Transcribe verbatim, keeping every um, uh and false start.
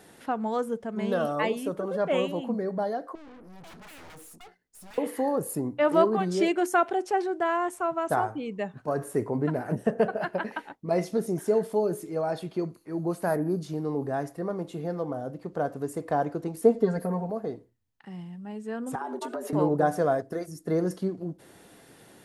famoso também. Não, aí, se eu tô no Japão, bem. eu vou comer o baiacu. Se eu fosse... Eu vou eu contigo iria... só pra te ajudar a salvar tá, a sua vida. Pode ser, combinado. Mas, tipo assim, se eu fosse, eu acho que eu, eu gostaria de ir num lugar extremamente renomado, que o prato vai ser caro e que eu tenho certeza que eu não vou morrer. É, mas eu não... Sabe, tipo assim, num lugar, sei lá, três estrelas que o